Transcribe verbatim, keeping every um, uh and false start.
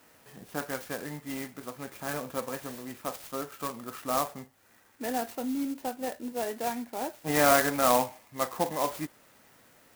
Ich habe jetzt ja irgendwie bis auf eine kleine Unterbrechung irgendwie fast zwölf Stunden geschlafen. Melatonin-Tabletten sei Dank, was? Ja, genau. Mal gucken, ob die